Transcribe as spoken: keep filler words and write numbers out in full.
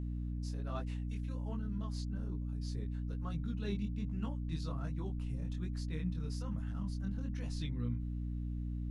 said I. If your honour must know, I said, that my good lady did not desire your care to extend to the summer-house and her dressing-room.